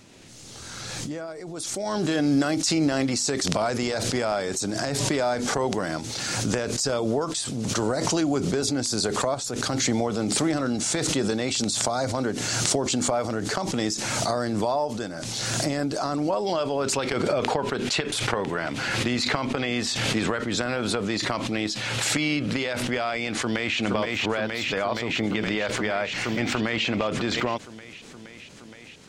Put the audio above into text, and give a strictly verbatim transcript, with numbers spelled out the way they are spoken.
Yeah, it was formed in nineteen ninety-six by the F B I. It's an F B I program that uh, works directly with businesses across the country. More than three hundred fifty of the nation's five hundred Fortune five hundred companies are involved in it. And on one level, it's like a, a corporate tips program. These companies, these representatives of these companies, feed the F B I information about threats. They also can give the F B I information about disgruntled